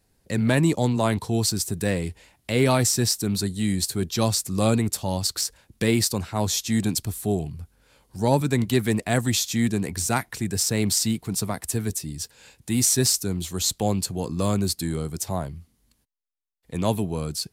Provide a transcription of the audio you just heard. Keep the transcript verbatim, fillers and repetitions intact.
In many online courses today, A I systems are used to adjust learning tasks based on how students perform. Rather than giving every student exactly the same sequence of activities, these systems respond to what learners do over time. In other words,